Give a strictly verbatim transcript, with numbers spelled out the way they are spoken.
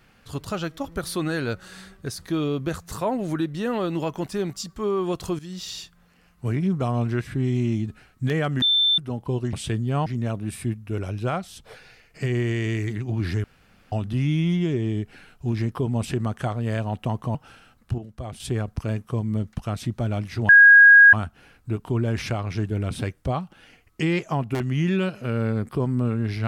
Votre trajectoire personnelle, est-ce que Bertrand, vous voulez bien nous raconter un petit peu votre vie ? Oui, ben, je suis né à Mulhouse, donc originaire originaire du sud de l'Alsace, et où j'ai grandi et où j'ai commencé ma carrière en tant qu'en pour passer après comme principal adjoint de collège chargé de la SECPA. Et en deux mille, euh, comme j'ai